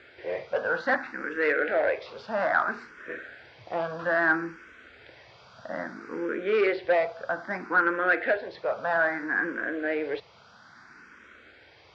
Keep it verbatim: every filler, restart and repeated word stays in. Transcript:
Okay. But the reception was there at Horrocks' house. Okay. And um, um, years back, I think one of my cousins got married, and, and they